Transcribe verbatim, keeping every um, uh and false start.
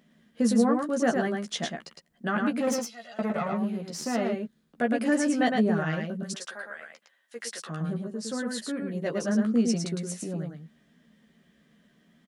His warmth was at length checked, not because he had uttered all he had to say, but because he met the eye of Mister Cartwright, fixed upon him with a sort of scrutiny that was unpleasing to his feeling.